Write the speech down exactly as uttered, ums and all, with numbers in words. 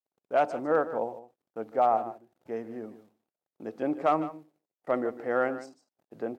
That's a miracle that God gave you. And it didn't come from your parents. It didn't